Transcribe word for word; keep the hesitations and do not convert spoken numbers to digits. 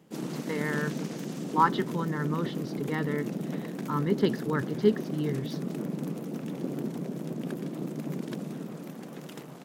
They're logical in their emotions together. Um, it takes work. It takes years.